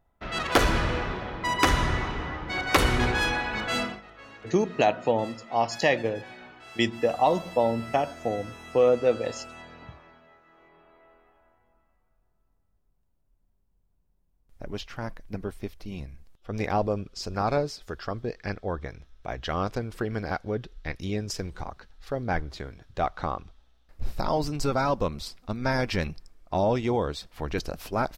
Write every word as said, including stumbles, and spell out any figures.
The two platforms are staggered, with the outbound platform further west. That was track number fifteen, from the album Sonatas for Trumpet and Organ by Jonathan Freeman Atwood and Ian Simcock from Magnatune dot com. Thousands of albums, imagine, all yours for just a flat